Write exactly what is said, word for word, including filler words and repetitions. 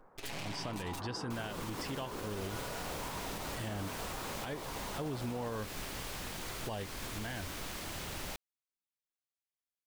on Sunday, just in that we teed off early, and I I was more like, man,